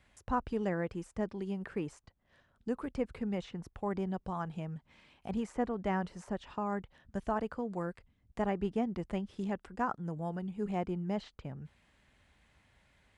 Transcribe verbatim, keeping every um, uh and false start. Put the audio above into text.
His popularity steadily increased. Lucrative commissions poured in upon him, and he settled down to such hard, methodical work that I began to think he had forgotten the woman who had enmeshed him.